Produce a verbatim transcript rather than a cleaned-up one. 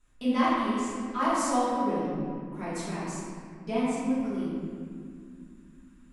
In that case, I've solved the riddle, cried Scraps, dancing with glee.